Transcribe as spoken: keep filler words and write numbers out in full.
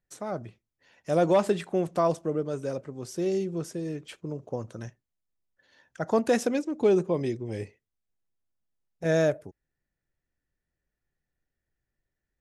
sabe? Ela gosta de contar os problemas dela pra você e você, tipo, não conta, né? Acontece a mesma coisa comigo, velho. É, pô.